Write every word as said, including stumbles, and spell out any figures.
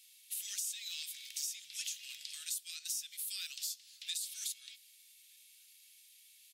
before a sing-off to see which one will earn a spot in the semifinals. This first group